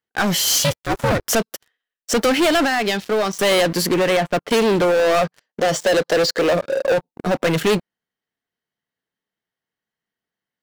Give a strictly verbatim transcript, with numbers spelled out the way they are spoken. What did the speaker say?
oh shit, så att, så att då hela vägen från sig att du skulle resa till då det stället där du skulle hoppa in i flyg